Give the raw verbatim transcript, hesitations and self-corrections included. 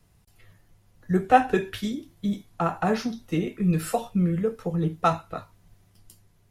Le pape Pie y a ajouté une formule pour les papes.